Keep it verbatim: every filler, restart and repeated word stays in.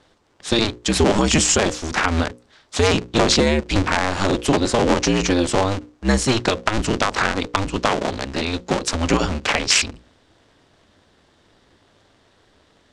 所以就是我会去说服他们。所以有些品牌合作的时候，我就是觉得说那是一个帮助到他，也帮助到我们的一个过程，我就会很开心。